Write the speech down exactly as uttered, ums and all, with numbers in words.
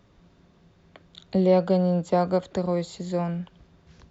лего ниндзяго второй сезон